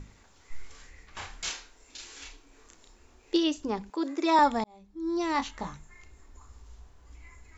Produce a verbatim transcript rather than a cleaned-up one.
песня кудрявая няшка